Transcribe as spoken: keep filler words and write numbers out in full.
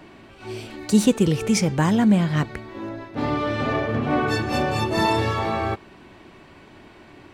και είχε τυλιχτεί σε μπάλα με αγάπη.